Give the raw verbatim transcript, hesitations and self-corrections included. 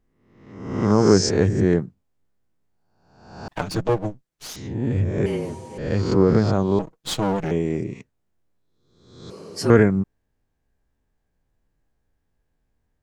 No, pues este, hace poco eh, estuve pensando sobre, sobre